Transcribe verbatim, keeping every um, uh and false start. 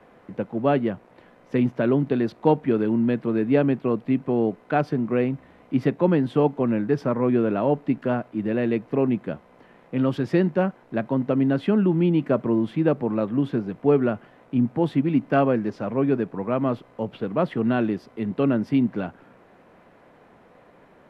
y Tacubaya. Se instaló un telescopio de un metro de diámetro tipo Cassegrain y se comenzó con el desarrollo de la óptica y de la electrónica. En los sesenta, la contaminación lumínica producida por las luces de Puebla imposibilitaba el desarrollo de programas observacionales en Tonancintla,